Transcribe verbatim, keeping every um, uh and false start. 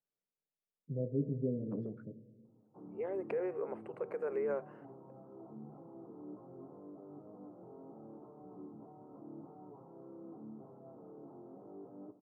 ده بيت ازاي يعني؟ ايه ده؟ مش فاهم. يعني الكلاب بيبقى محطوطة كده اللي هي